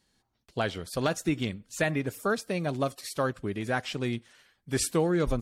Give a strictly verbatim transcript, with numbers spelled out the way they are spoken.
Pleasure. So let's dig in. Sandy, the first thing I'd love to start with is actually the story of